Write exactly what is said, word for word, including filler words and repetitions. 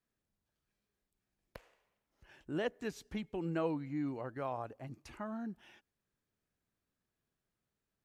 Let this people know you are God and turn